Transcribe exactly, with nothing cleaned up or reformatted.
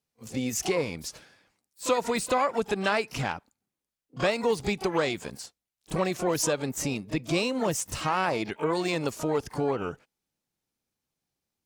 these games. So if we start with the nightcap, Bengals beat the Ravens twenty-four seventeen. The game was tied early in the fourth quarter.